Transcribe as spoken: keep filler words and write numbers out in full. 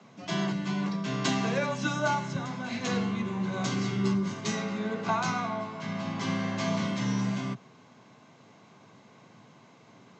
There's a lifetime ahead we don't have to figure out.